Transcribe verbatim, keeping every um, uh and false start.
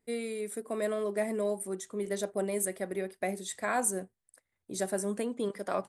fui, fui comer num lugar novo de comida japonesa que abriu aqui perto de casa. E já fazia um tempinho que eu tava